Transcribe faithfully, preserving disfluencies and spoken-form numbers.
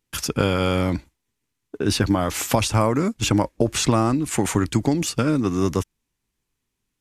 echt uh, zeg maar vasthouden, zeg maar opslaan voor, voor de toekomst. Hè? Dat, dat, dat